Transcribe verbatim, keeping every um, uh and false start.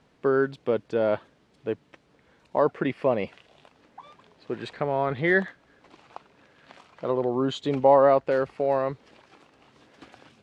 birds, but uh, they are pretty funny. So just come on here. Got a little roosting bar out there for them.